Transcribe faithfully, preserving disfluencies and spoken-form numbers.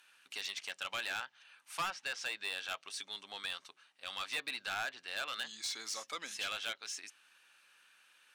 que a gente quer trabalhar, faz dessa ideia já para o segundo momento, é uma viabilidade dela, né? Isso, exatamente. Se ela já... Se,